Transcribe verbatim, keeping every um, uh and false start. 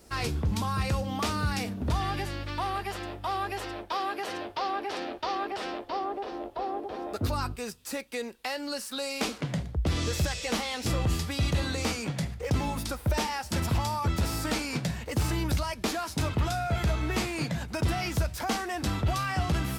My oh my. August, August, August, August, August, August, August, August. The clock is ticking endlessly. The second hand so speedily. It moves too fast, it's hard to see. It seems like just a blur to me. The days are turning wild and